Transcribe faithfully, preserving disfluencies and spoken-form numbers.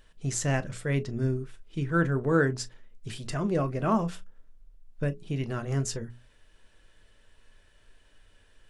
He sat afraid to move. He heard her words, "If you tell me, I'll get off." But he did not answer.